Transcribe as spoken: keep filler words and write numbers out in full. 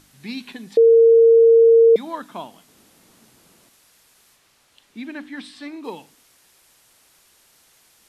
Be content with your calling. Even if you're single,